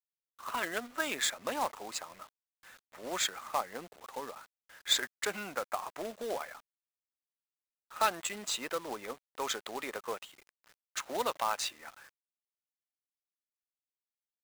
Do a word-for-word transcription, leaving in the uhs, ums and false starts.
汉人为什么要投降呢？不是汉人骨头软，是真的打不过呀。汉军旗的露营都是独立的个体，除了八旗呀，